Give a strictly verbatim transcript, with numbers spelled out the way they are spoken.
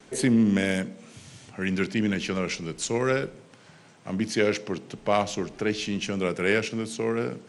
Me rindërtimin e qendrave shëndetësore, ambicia është për të pasur treqind qendra të reja shëndetësore.